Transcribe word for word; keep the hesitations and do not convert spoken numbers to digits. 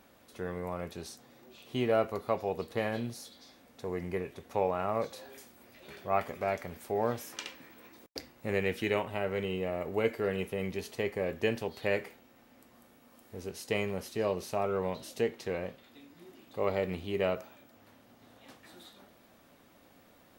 and we want to just heat up a couple of the pins so we can get it to pull out, rock it back and forth. And then if you don't have any uh, wick or anything, just take a dental pick, because it's stainless steel, the solder won't stick to it. Go ahead and heat up